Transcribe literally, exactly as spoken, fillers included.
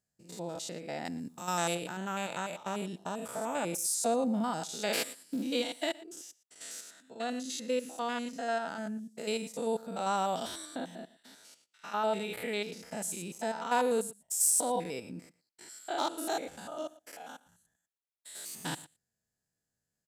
watch it again. I and I, I, I, I cried so much like, in the end when they find her and they talk about how they created Casita. I was sobbing. I was like, oh God.